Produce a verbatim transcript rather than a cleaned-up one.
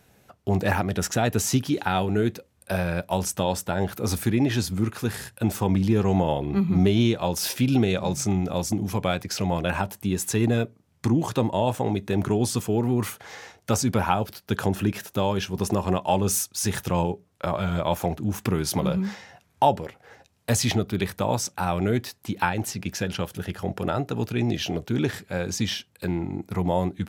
Und er hat mir das gesagt, das sei auch nicht äh, als das denkt. Also für ihn ist es wirklich ein Familienroman. Mhm. Mehr als, viel mehr als ein, als ein Aufarbeitungsroman. Er hat die Szene gebraucht am Anfang mit dem grossen Vorwurf, dass überhaupt der Konflikt da ist, wo das nachher alles sich daran äh, anfängt aufbröseln. Mhm. Aber es ist natürlich das auch nicht die einzige gesellschaftliche Komponente, die drin ist. Natürlich, äh, es ist ein Roman über